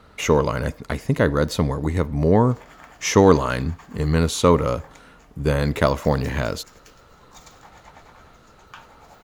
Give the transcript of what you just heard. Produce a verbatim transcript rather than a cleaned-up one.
shoreline. I, th- I think I read somewhere we have more shoreline in Minnesota than California has.